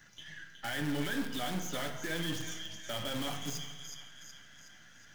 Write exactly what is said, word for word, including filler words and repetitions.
Einen Moment lang sagt er nichts, dabei macht es